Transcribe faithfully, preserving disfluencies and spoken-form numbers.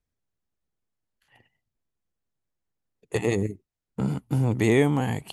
Eh, Vive más aquí.